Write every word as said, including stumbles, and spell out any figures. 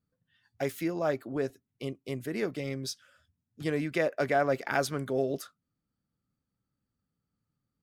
I feel like with in, in video games, you know, you get a guy like Asmongold,